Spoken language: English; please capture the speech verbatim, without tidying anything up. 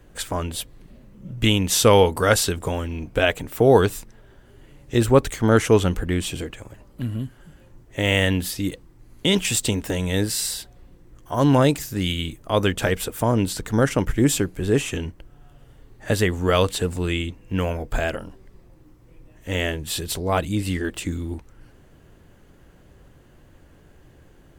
funds being so aggressive going back and forth is what the commercials and producers are doing. Mm-hmm. And the interesting thing is, unlike the other types of funds, the commercial and producer position has a relatively normal pattern. And it's a lot easier to